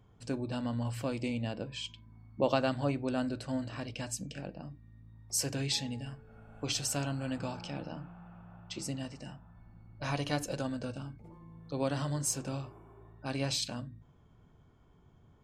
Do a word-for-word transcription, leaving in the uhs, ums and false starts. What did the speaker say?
گفته بودم اما فایده ای نداشت. با قدم‌های بلند و تند حرکت می‌کردم. صدایی شنیدم. پشت سرم رو نگاه کردم. چیزی ندیدم. به حرکت ادامه دادم. دوباره همان صدا. برگشتم.